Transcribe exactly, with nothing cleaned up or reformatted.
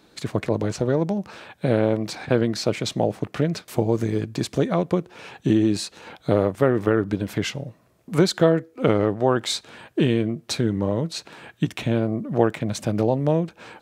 sixty-four kilobytes available, and having such a small footprint for the display output is uh, very, very beneficial. This card uh, works in two modes. It can work in a standalone mode,